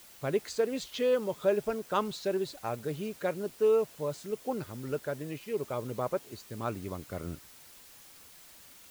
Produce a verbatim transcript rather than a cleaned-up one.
فلک سروس چھِ مُخٲلِفن کم سروس آگٲہی کرنہٕ تہٕ فٲصلہٕ کُن حملہٕ کرنہٕ نِش رُکاونہٕ باپتھ استعمال یِوان کرنہٕ۔